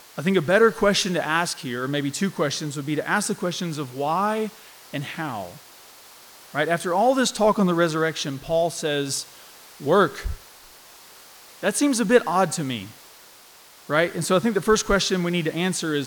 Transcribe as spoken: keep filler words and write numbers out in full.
I think a better question to ask here, or maybe two questions, would be to ask the questions of why and how. Right? After all this talk on the resurrection, Paul says, work. That seems a bit odd to me. Right? And so I think the first question we need to answer is,